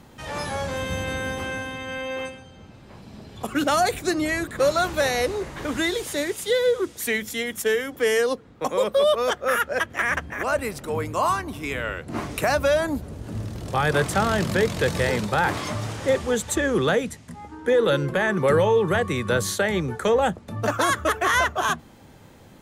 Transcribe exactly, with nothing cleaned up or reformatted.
I like the new colour, Ben. It really suits you. Suits you too, Bill. What is going on here? Kevin? By the time Victor came back, it was too late. Bill and Ben were already the same colour.